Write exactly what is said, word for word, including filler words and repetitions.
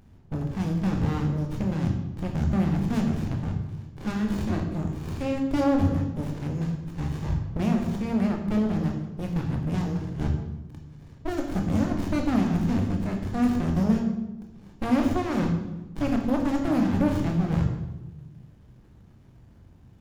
我们看一下啊，我出来这个二十四的时候，它是有虚根的部分呢，没有虚没有根的呢，你反而不要买了。那怎么样推动芽菜是最科学的呢？有人说啊，这个葡萄豆芽的时候啊，